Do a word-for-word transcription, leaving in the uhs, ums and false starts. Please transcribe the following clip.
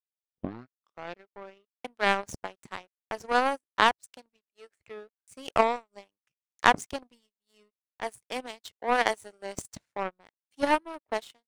category, and browse by type, as well as apps can be viewed through See All link. Apps can be viewed as image or as a list format. If you have more questions,